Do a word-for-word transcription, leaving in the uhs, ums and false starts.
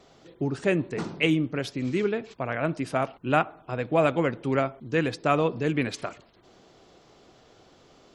urgente e imprescindible para garantizar la adecuada cobertura del estado del bienestar.